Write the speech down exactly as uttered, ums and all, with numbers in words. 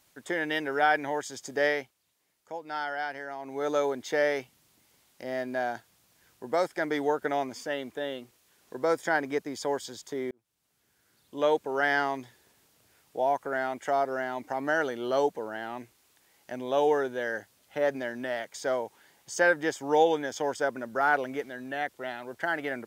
for tuning in to Riding Horses Today. Colt and I are out here on Willow and Che, and uh, we're both going to be working on the same thing. We're both trying to get these horses to lope around, walk around, trot around, primarily lope around, and lower their head and their neck. So instead of just rolling this horse up in the bridle and getting their neck round, we're trying to get them to